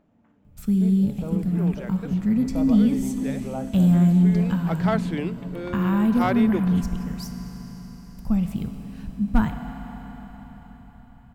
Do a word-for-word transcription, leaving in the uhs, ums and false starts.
I think around one hundred attendees, and um, I don't remember how many speakers. Quite a few. But